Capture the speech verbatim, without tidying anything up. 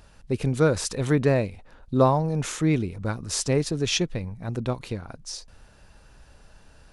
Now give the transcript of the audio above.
They conversed every day, long and freely, about the state of the shipping and the dockyards.